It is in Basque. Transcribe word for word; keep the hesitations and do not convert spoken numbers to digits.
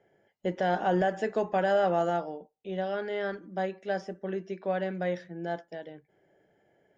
Eta aldatzeko parada badago, iraganean bai klase politikoaren bai jendartearen.